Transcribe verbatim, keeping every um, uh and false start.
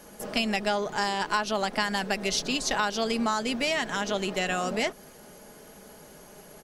کەین لەگەڵ ئاژەڵەکانە بەگشتی چ ئاژەڵی ماڵی بێ یان ئاژەڵی دەرەوە بێت.